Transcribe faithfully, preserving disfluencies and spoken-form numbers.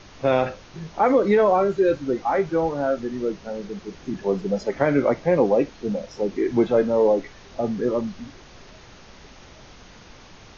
Uh, I'm, you know, honestly, that's the thing. I don't have any like kind of empathy towards the Nest. I kind of, I kind of like the Nest, like, it, which I know, like, um, I'm